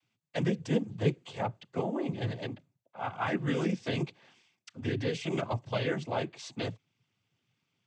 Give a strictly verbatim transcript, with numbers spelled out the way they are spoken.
And they didn't. They kept going. And, and I really think the addition of players like Smith